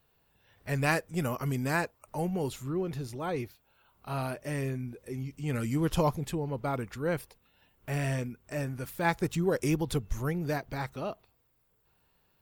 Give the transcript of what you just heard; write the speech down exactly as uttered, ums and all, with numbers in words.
And that, you know, I mean, that almost ruined his life. Uh, and, you, you know, you were talking to him about Adrift, and, and the fact that you were able to bring that back up.